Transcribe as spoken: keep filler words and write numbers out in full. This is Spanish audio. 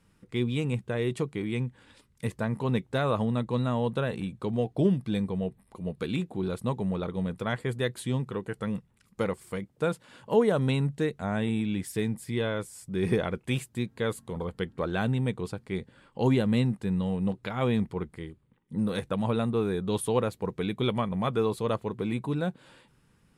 qué bien está hecho, qué bien están conectadas una con la otra y cómo cumplen como, como películas, ¿no? Como largometrajes de acción, creo que están perfectas. Obviamente hay licencias de artísticas con respecto al anime, cosas que obviamente no, no caben porque no, estamos hablando de dos horas por película, bueno, más de dos horas por película.